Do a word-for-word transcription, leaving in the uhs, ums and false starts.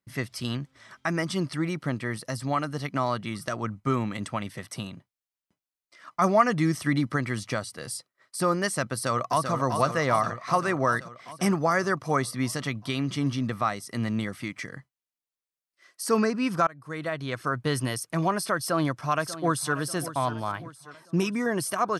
fifteen, I mentioned three D printers as one of the technologies that would boom in twenty fifteen. I want to do three D printers justice, so in this episode, I'll cover what they are, how they work, and why they're poised to be such a game-changing device in the near future. So maybe you've got a great idea for a business and want to start selling your products or services online. Maybe you're an established